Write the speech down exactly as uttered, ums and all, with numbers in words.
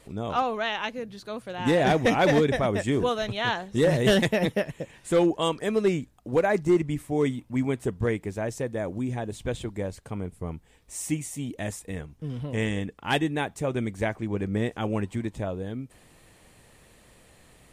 No. Oh, right. I could just go for that. Yeah, I, w- I would if I was you. Well, then, yes. Yeah. So, um, Emily, what I did before we went to break is I said that we had a special guest coming from C C S M. Mm-hmm. And I did not tell them exactly what it meant. I wanted you to tell them.